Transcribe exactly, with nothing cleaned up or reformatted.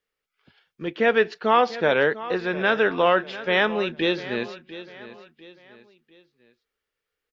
McKevitt's Cost Cutter is another large family business